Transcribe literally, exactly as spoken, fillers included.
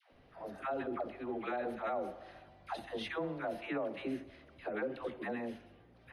concejal del Partido Popular en Zarauz, Ascensión García Ortiz y Alberto Jiménez